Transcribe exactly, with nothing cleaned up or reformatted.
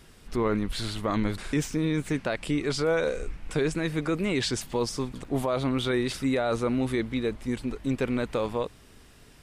aktualnie przeżywamy, jest mniej więcej taki, że to jest najwygodniejszy sposób. Uważam, że jeśli ja zamówię bilet internetowo,